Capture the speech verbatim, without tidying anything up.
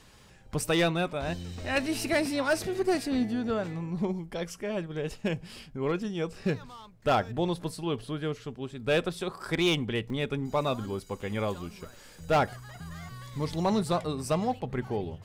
Постоянно это, а? Я нифига не вас, блядь, индивидуально. Ну, как сказать, блядь. Вроде нет. Так, бонус поцелуй, поцелуй девушку, чтобы получить. Да это все хрень, блядь, мне это не понадобилось пока ни разу еще. Так, может ломануть за замок по приколу?